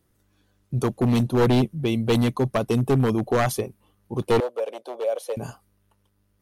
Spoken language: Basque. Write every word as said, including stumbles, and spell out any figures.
Dokumentu hori behin-behineko patente modukoa zen, urtero berritu behar zena.